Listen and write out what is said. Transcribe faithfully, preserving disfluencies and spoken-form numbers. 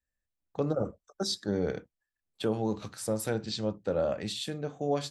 こんなの正しく情報が拡散されてしまったら、一瞬で飽和し